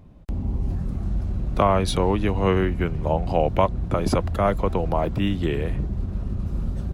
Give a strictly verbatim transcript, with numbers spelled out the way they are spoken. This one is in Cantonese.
大嫂要去元朗河北第十街嗰度買啲嘢